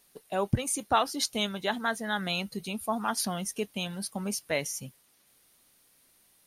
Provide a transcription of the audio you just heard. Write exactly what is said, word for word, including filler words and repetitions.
É o principal sistema de armazenamento de informações que temos como espécie.